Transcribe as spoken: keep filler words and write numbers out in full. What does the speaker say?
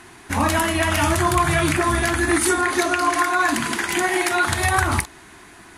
Ai, ai, ai, ai, nu mă iau să mă iau de ce mă ceară la oameni! Care-i la mea?